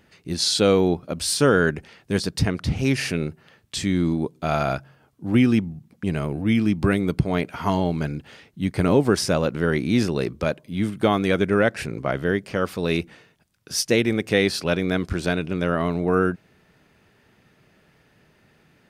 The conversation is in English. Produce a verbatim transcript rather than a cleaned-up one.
is so absurd, there's a temptation to uh, really, you know, really bring the point home, and you can oversell it very easily. But you've gone the other direction by very carefully stating the case, letting them present it in their own word.